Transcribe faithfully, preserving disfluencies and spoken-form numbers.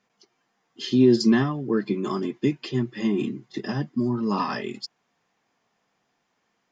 He is now working on a big campaign to add more lies.